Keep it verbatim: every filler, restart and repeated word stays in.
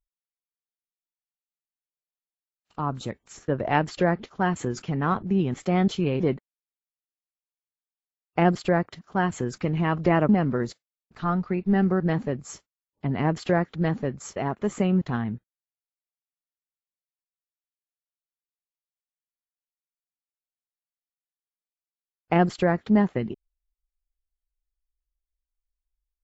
Objects of abstract classes cannot be instantiated. Abstract classes can have data members, concrete member methods, and abstract methods at the same time. Abstract method.